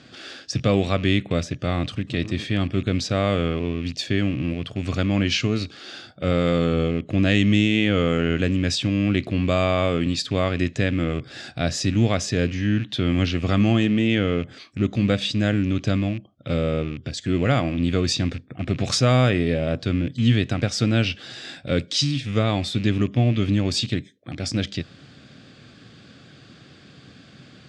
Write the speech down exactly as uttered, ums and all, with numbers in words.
c'est pas au rabais, quoi. C'est pas un truc qui a été fait un peu comme ça, euh, vite fait. On, on retrouve vraiment les choses euh, qu'on a aimé, euh, l'animation, les combats, une histoire et des thèmes euh, assez lourds, assez adultes. Moi, j'ai vraiment aimé euh, le combat final, notamment. Euh, parce que voilà, on y va aussi un peu, un peu pour ça, et Atom Eve est un personnage euh, qui va, en se développant, devenir aussi quelque, un personnage qui est